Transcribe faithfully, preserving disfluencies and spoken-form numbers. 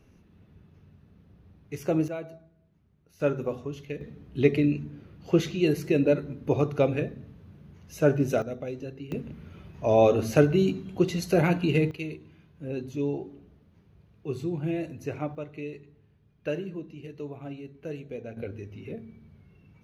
इसका मिजाज सर्द व खुश्क है, लेकिन खुश्की इसके अंदर बहुत कम है, सर्दी ज़्यादा पाई जाती है। और सर्दी कुछ इस तरह की है कि जो उज़ू हैं जहाँ पर के तरी होती है तो वहाँ ये तरी पैदा कर देती है।